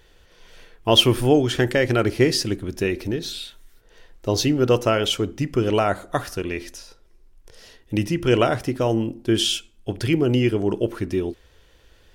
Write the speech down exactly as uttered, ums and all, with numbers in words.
Maar als we vervolgens gaan kijken naar de geestelijke betekenis, dan zien we dat daar een soort diepere laag achter ligt. En die diepere laag die kan dus op drie manieren worden opgedeeld.